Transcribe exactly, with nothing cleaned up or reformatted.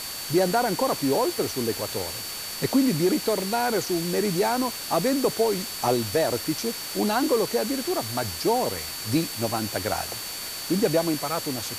di andare ancora più oltre sull'equatore e quindi di ritornare su un meridiano avendo poi al vertice un angolo che è addirittura maggiore di novanta gradi. Quindi abbiamo imparato una seconda